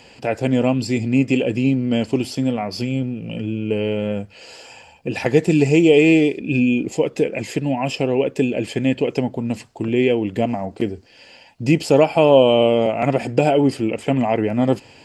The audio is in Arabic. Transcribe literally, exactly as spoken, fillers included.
بتاعت هاني رمزي، هنيدي القديم، فول الصين العظيم، ال- الحاجات اللي هي ايه ال- في وقت ألفين وعشرة، وقت الالفينات، وقت ما كنا في الكليه والجامعه وكده. دي بصراحه انا بحبها قوي في الافلام العربي يعني. انا